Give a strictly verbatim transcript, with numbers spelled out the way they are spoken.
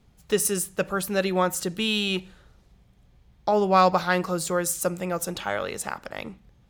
this is the person that he wants to be, all the while behind closed doors, something else entirely is happening.